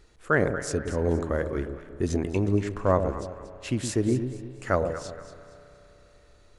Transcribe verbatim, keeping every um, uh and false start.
France, said Toline quietly, is an English province. Chief city, Calais.